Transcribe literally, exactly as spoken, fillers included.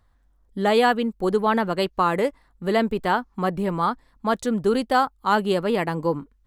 லயாவின் பொதுவான வகைப்பாடு விலம்பிதா, மத்யமா மற்றும் துரிதா ஆகியவை அடங்கும்.